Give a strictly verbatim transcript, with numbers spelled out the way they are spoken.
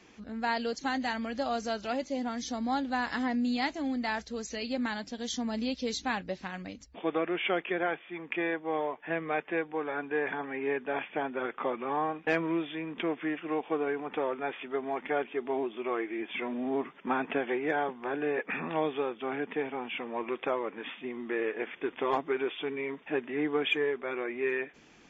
و لطفاً در مورد آزادراه تهران شمال و اهمیت اون در توسعه مناطق شمالی کشور بفرمایید. خدا رو شاکر هستیم که با همت بلند همه دستاندرکاران امروز این توفیق رو خدای متعال نصیب ما کرد که با حضور آقای رئیس جمهور منطقه اول آزادراه تهران شمال رو توانستیم به افتتاح برسونیم. هدیه‌ای باشه برای